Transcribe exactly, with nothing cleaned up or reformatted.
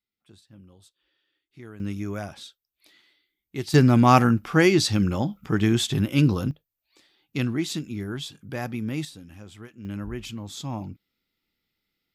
just hymnals, here in the U S. It's in the modern praise hymnal produced in England. In recent years, Babby Mason has written an original song.